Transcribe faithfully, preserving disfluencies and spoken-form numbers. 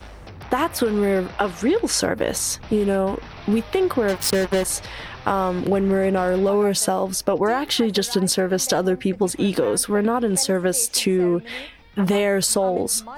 that's when we're of real service. You know, we think we're of service um, when we're in our lower selves, but we're actually just in service to other people's egos. We're not in service to their souls.